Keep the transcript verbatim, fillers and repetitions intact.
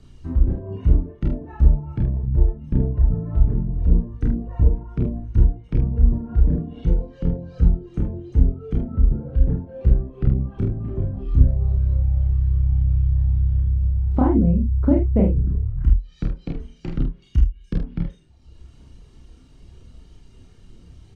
Finally, click Save.